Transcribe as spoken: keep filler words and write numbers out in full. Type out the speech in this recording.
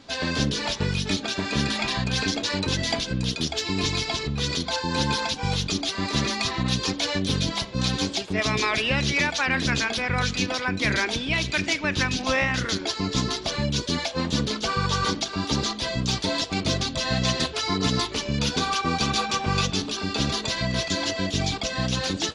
Si se va María, tira para el Santander, olvido la tierra mía y persigo a esa mujer.